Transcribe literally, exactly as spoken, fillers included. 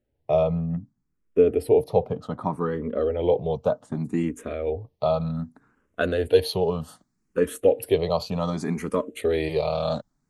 Um, the the sort of topics we're covering are in a lot more depth and detail. Um, and they've they've sort of they've stopped giving us, you know, those introductory uh